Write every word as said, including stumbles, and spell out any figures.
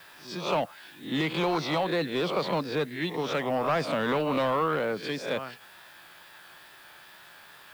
Son, l'éclosion d'Elvis, parce qu'on disait de lui qu'au secondaire, c'est un loner. Euh, tu sais, c'était...